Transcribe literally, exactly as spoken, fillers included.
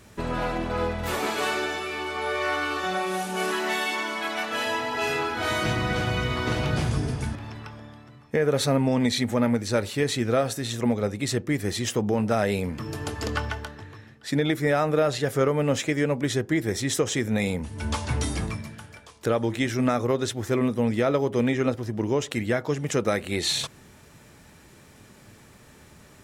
Έδρασαν μόνοι σύμφωνα με τις αρχές οι δράστες της τρομοκρατικής επίθεσης στο Μποντάι. Συνελήφθη άνδρας για φερόμενο σχέδιο ενόπλης επίθεσης στο Σίδνεϊ. Τραμποκίζουν αγρότες που θέλουν τον διάλογο, τονίζει ο Πρωθυπουργός Κυριάκος Μητσοτάκης.